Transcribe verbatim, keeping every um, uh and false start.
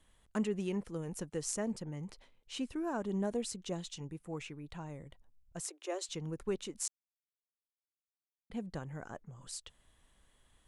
Under the influence of this sentiment, she threw out another suggestion before she retired, a suggestion with which it have done her utmost.